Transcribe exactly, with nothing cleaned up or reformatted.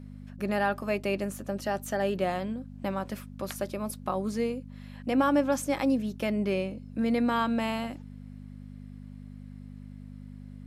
Generálkovej týden jste tam třeba celý den, nemáte v podstatě moc pauzy. Nemáme vlastně ani víkendy, my nemáme